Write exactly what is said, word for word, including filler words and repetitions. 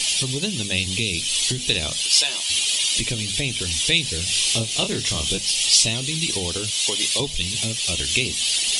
From within the main gate drifted out the sound, becoming fainter and fainter, of other trumpets sounding the order for the opening of other gates.